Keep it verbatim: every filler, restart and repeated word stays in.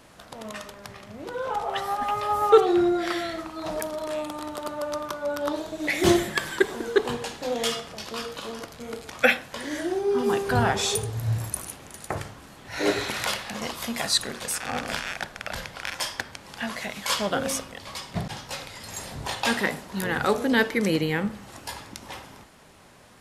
Oh my gosh. I didn't think I screwed this on. Okay, hold on a second. Okay, you want to open up your medium.